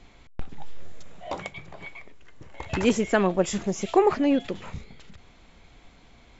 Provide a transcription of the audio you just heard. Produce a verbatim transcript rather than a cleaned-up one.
десять самых больших насекомых на ютуб